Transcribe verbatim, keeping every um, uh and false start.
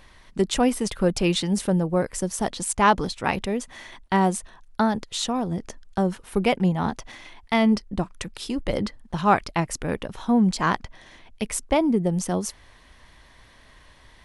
The choicest quotations from the works of such established writers as Aunt Charlotte of Forget-Me-Not and Doctor Cupid, the heart expert of Home Chat, expended themselves